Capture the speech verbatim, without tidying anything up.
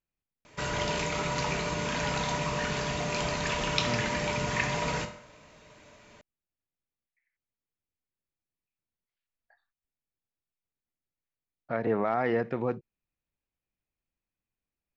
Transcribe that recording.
अरे वाह, यह तो बहुत